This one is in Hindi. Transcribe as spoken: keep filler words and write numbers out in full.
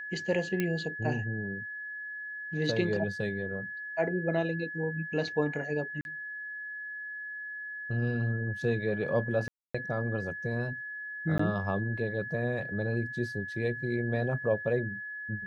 इस तरह से भी हो सकता हम्म है। हम्म। सही विजिटिंग कह रहे हो, कार्ड सही कह रहे हो। कार्ड भी बना लेंगे तो वो भी प्लस पॉइंट रहेगा अपने लिए। हम्म हम्म, सही कह रहे हो। और प्लस एक काम कर सकते हैं। अ, हम्म। हम क्या कहते हैं, मैंने एक चीज सोची है कि मैं ना प्रॉपर एक